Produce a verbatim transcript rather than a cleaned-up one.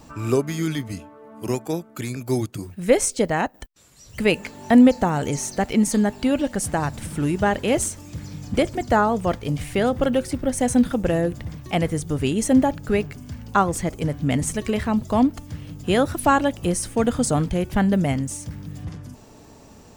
Lobby Ulibi, Roko Kring Go-To. Wist je dat kwik een metaal is dat in zijn natuurlijke staat vloeibaar is? Dit metaal wordt in veel productieprocessen gebruikt en het is bewezen dat kwik, als het in het menselijk lichaam komt, heel gevaarlijk is voor de gezondheid van de mens.